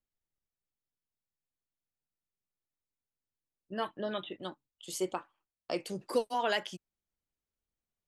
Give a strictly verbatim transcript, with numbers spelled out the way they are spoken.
Non, non, non, tu, non, tu sais pas. Avec ton corps là qui